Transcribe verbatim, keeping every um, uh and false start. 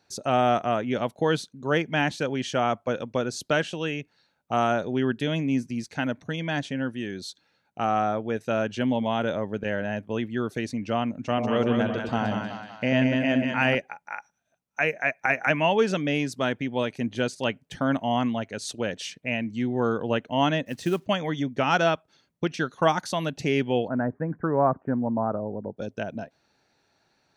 Uh, uh, you, of course, great match that we shot, but but especially uh, we were doing these these kind of pre-match interviews uh, with uh, Jim LaMotta over there, and I believe you were facing John John Roden at the time. And and, and I, I I I I'm always amazed by people that can just like turn on like a switch, and you were like on it, and to the point where you got up, put your Crocs on the table, and I think threw off Jim LaMotta a little bit that night.